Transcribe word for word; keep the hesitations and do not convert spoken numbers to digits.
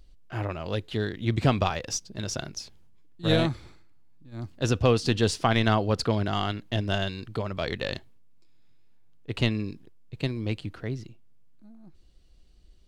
I don't know, like you're you become biased in a sense. Right? Yeah. Yeah. As opposed to just finding out what's going on and then going about your day. It can it can make you crazy.